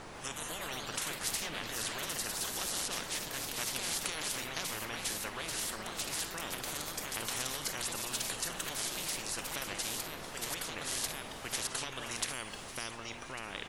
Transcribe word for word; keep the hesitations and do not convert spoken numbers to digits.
The following reflects him and his relatives to was such, that he scarcely ever mentioned the race from which he sprung, and held as the most contemptible species of vanity, wickedness, which is commonly termed family pride.